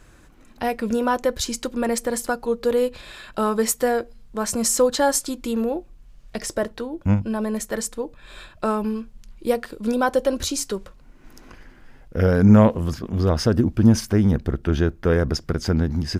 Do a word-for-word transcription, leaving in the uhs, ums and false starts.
A jak vnímáte přístup Ministerstva kultury? Vy jste vlastně součástí týmu expertů hmm. na ministerstvu. Um, jak vnímáte ten přístup? No v, v zásadě úplně stejně, protože to je bezprecedentní